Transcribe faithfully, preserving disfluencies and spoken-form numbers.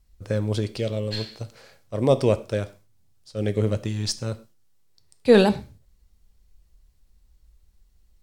teen musiikkialalla, mutta varmaan tuottaja. Se on niin kuin hyvä tiivistää. Kyllä.